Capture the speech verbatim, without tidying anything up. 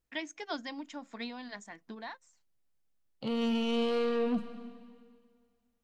¿Crees que nos dé mucho frío en las alturas? Eh,